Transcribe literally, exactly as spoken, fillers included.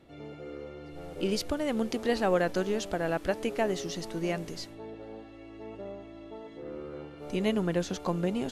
y dispone de múltiples laboratorios para la práctica de sus estudiantes. Tiene numerosos convenios